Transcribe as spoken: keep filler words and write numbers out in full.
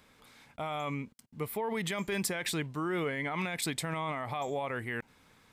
Um, before we jump into actually brewing, I'm going to actually turn on our hot water here.